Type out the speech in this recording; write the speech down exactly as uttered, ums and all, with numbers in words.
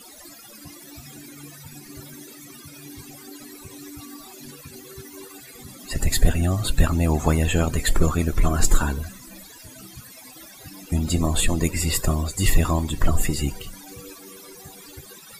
Cette expérience permet aux voyageurs d'explorer le plan astral, une dimension d'existence différente du plan physique.